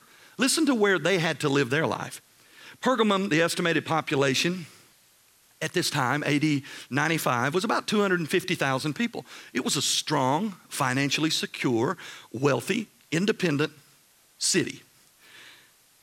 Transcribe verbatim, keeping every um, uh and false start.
Listen to where they had to live their life. Pergamum, the estimated population at this time, A D ninety-five, was about two hundred fifty thousand people. It was a strong, financially secure, wealthy, independent city.